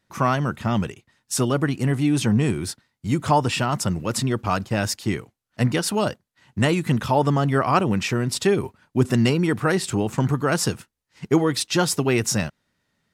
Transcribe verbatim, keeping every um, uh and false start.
Crime or comedy, celebrity interviews or news, you call the shots on what's in your podcast queue. And guess what? Now you can call them on your auto insurance too with the Name Your Price tool from Progressive. It works just the way it sounds.